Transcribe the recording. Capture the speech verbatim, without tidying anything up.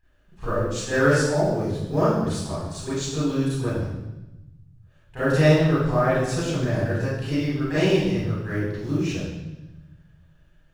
approach, there is always one response which deludes women. D'Artagnan replied in such a manner that Kitty remained in her great delusion.